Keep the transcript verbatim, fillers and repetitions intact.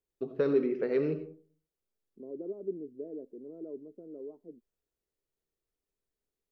مهتم بيه، فاهمني؟ ما هو ده بقى بالنسبة لك، انما لو مثلا لو واحد